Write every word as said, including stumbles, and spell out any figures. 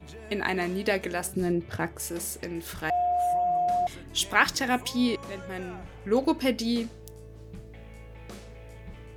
in einer niedergelassenen Praxis in Freiburg. Sprachtherapie nennt man Logopädie.